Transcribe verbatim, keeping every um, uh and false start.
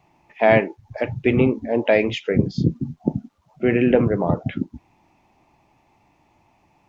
hand at pinning and tying strings, Tweedledum remarked.